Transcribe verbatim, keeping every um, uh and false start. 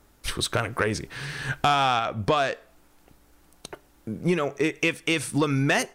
which was kind of crazy. Uh, but, you know, if if Lamet